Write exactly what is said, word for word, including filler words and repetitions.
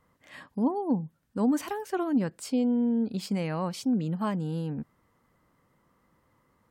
오, 너무 사랑스러운 여친이시네요. 신민화님.